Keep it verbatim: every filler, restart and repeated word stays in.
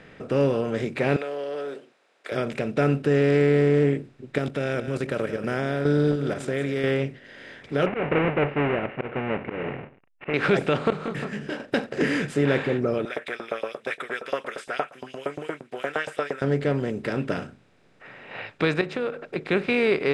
todo, mexicano, can- cantante, canta música regional, la serie. La última pregunta sí ya fue como que... Sí, justo. Sí, la que lo, la que lo descubrió todo, pero está muy, muy buena esta dinámica, me encanta. Pues de hecho, creo que